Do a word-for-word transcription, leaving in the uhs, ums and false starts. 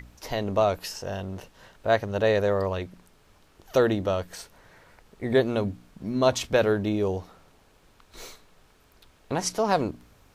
ten bucks, and back in the day they were like thirty bucks. You're getting a much better deal. And I still haven't